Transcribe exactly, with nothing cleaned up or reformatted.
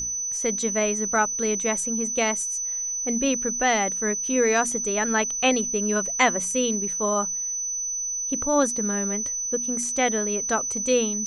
said Gervase abruptly, addressing his guests, "and be prepared for a curiosity unlike anything you have ever seen before." He paused a moment, looking steadily at Doctor Dean.